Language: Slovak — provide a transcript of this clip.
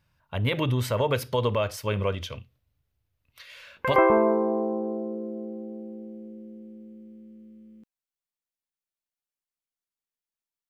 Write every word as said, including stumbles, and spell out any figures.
a nebudú sa vôbec podobať svojim rodičom. Po...